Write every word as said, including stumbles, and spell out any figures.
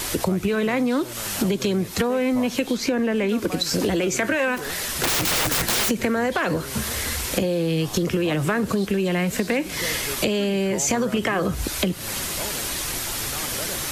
cumplió el año de que entró en ejecución la ley, porque la ley se aprueba, sistema de pago. Eh, que incluía a los bancos, incluía a la A F P, eh, se ha duplicado el